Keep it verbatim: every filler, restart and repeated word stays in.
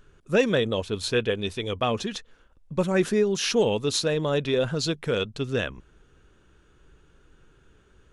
They may not have said anything about it, but I feel sure the same idea has occurred to them.